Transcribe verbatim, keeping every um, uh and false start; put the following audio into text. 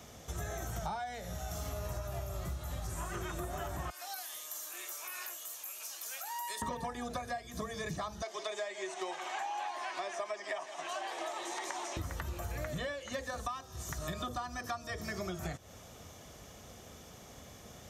Hi. इसको थोड़ी उतर जाएगी, थोड़ी देर शाम तक उतर जाएगी इसको, मैं समझ गया। ये ये जज्बात हिंदुस्तान में कम देखने को मिलते हैं।